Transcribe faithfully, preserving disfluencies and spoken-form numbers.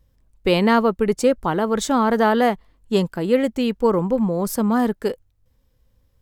பேனாவ பிடிச்சே பல வருஷம் ஆறதால என் கையெழுத்து இப்போ ரொம்ப மோசமா இருக்கு.